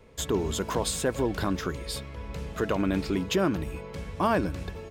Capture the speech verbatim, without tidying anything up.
stores across several countries, predominantly Germany, Ireland,